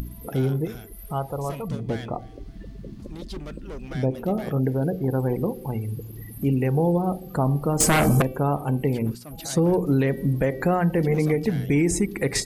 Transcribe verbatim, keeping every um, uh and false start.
అయింది. ఆ తర్వాత బెకా బెకా రెండు వేల ఇరవైలో అయింది. ఈ లెనోవో కామ్కాసా బెకా అంటే ఏంటి? సో లె బెకా అంటే మీనింగ్ ఏంటి? Basic X